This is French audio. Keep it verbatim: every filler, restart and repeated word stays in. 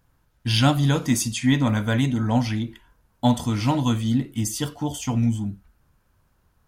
Jainvillotte est située dans la vallée de l'Anger, entre Gendreville et Circourt-sur-Mouzon.